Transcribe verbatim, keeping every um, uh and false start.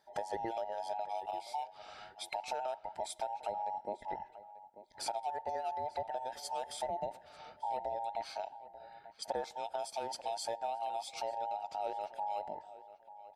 Забирая заморозился, стучали по пустым темным воздухам. Среди наполовину утопленных снег срубов не было ни души. Страшные крестьянские сады вились черными от ветра к небу.